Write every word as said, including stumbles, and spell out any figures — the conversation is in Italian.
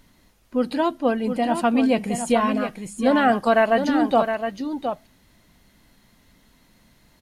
Purtroppo l'intera famiglia cristiana non ha ancora raggiunto